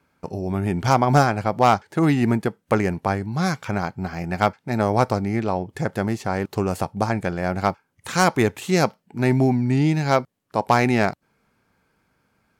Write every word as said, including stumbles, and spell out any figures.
โอ้มันเห็นภาพมากๆนะครับว่าเทคโนโลยีมันจะเปลี่ยนไปมากขนาดไหนนะครับแน่นอนว่าตอนนี้เราแทบจะไม่ใช้โทรศัพท์บ้านกันแล้วนะครับถ้าเปรียบเทียบในมุมนี้นะครับต่อไปเนี่ย